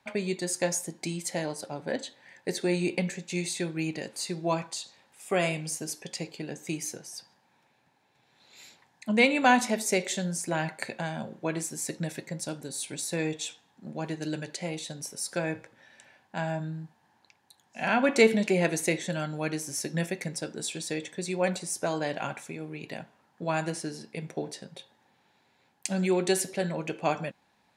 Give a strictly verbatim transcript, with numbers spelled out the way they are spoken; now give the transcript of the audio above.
where you discuss the details of it. It's where you introduce your reader to what frames this particular thesis. And then you might have sections like uh, what is the significance of this research, what are the limitations, the scope. Um, I would definitely have a section on what is the significance of this research, because you want to spell that out for your reader, why this is important. And your discipline or department